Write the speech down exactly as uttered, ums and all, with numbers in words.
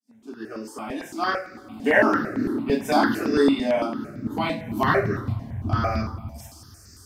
to the hillside. It's not barren. It's actually uh, quite vibrant. Uh,